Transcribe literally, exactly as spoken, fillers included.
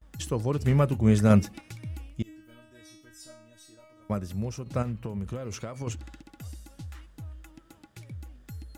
Στο βόρειο τμήμα του Queensland, οι επιβαίνοντες υπέστησαν μια σειρά προγραμματισμούς όταν το μικρό αεροσκάφος